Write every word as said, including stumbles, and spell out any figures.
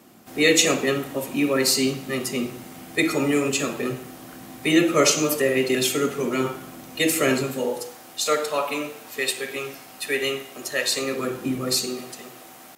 Be a champion of E Y C nineteen. Become your own champion. Be the person with the ideas for the program. Get friends involved. Start talking, Facebooking, tweeting and texting about E Y C nineteen.